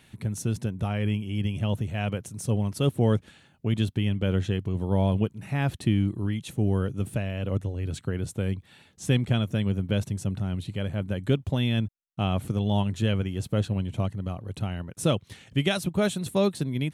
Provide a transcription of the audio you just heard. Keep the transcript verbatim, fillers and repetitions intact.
consistent dieting, eating, healthy habits, and so on and so forth, we'd just be in better shape overall and wouldn't have to reach for the fad or the latest, greatest thing. Same kind of thing with investing sometimes. You got to have that good plan uh, for the longevity, especially when you're talking about retirement. So if you got some questions, folks, and you need